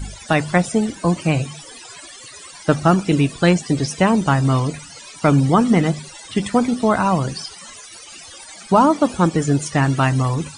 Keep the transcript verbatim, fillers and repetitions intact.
by pressing OK. The pump can be placed into standby mode from one minute to twenty-four hours. While the pump is in standby mode,